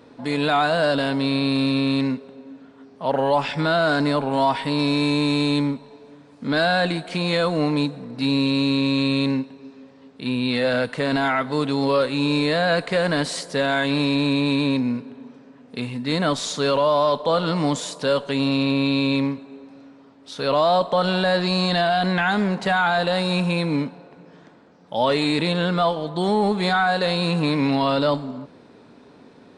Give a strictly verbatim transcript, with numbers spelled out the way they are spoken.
بالعالمين الرحمن الرحيم مالك يوم الدين إياك نعبد وإياك نستعين اهدنا الصراط المستقيم صراط الذين أنعمت عليهم غير المغضوب عليهم ولا الضالين